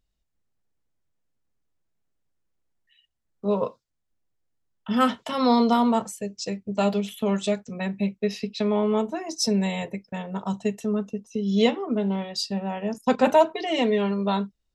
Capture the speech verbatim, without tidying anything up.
Bu ha tam ondan bahsedecektim. Daha doğrusu soracaktım. Ben pek bir fikrim olmadığı için ne yediklerini. At eti mat eti yiyemem ben öyle şeyler ya. Sakatat bile yemiyorum ben.